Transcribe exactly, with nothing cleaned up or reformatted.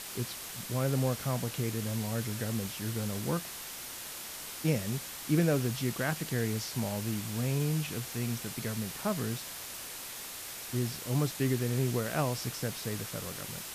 It's one of the more complicated and larger governments you're going to work in. Even though the geographic area is small, the range of things that the government covers is almost bigger than anywhere else except, say, the federal government.